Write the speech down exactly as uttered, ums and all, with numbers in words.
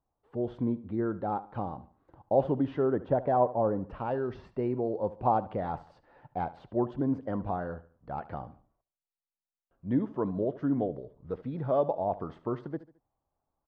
full sneak gear dot com. Also be sure to check out our entire stable of podcasts at sportsmans empire dot com. New from Moultrie Mobile, the Feed Hub offers first of its